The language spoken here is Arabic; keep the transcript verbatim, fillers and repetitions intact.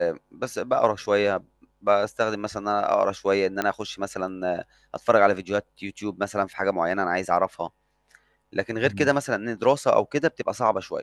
بس بقرا شويه، باستخدم مثلا ان انا اقرا شويه، ان انا اخش مثلا اتفرج على فيديوهات يوتيوب مثلا في حاجه معينه انا عايز اعرفها. لكن غير مم. كده مثلا ان دراسه او كده بتبقى صعبه شويه.